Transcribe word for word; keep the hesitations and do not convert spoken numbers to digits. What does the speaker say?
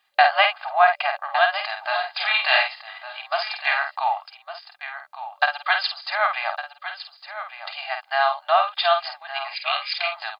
At length the white cat reminded him that in three days he must appear at court. He must appear at court. And the prince was terribly up. And the prince was terribly up. He had now no chance of winning his king's kingdom